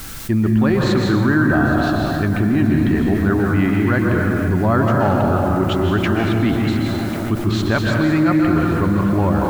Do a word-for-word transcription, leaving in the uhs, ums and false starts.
In the place of the rear dais and communion table, there will be erected the large altar on which the ritual speaks, with the steps leading up to it from the floor.